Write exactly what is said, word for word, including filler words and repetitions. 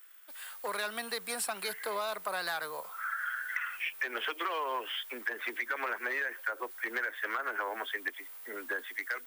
¿O realmente piensan que esto va a dar para largo? Nosotros intensificamos las medidas estas dos primeras semanas, las vamos a intensificar